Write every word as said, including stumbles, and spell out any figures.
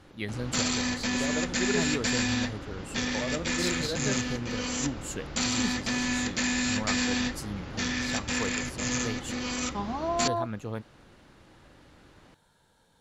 延伸出来的东西。那也有些人他们会觉得说，哦，其实那天的入水其实是牛郎跟织女他们相会的时候泪水，哦，所以他们就会。